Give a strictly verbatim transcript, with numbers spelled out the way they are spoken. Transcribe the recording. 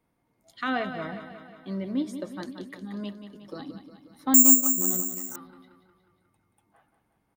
However, in the midst of an economic decline, funding could not be found.